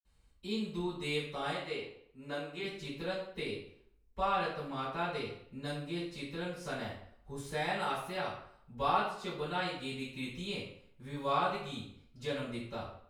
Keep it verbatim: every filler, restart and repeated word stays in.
हिंदू देवताएं दे नंगे चित्रण ते भारत माता दे नंगे चित्रण सनै हुसैन आसेआ बाद इच बनाई गेदी कृतियें विवाद गी जनम दित्ता।